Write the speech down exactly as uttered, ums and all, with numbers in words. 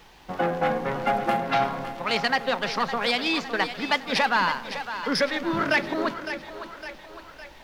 Pour les amateurs de chansons réalistes, la plus belle de Java, je vais vous raconter